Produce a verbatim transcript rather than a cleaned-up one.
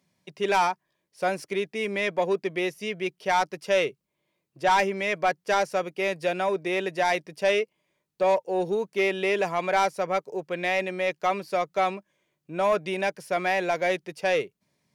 मिथिला संस्कृतिमे बहुत बेसी विख्यात छै, जाहिमे बच्चासभकेँ जनउ देल जाइत छै तऽ ओहूके लेल हमरासभक उपनयनमे कमसँ कम नओ दिनक समय लगैत छै।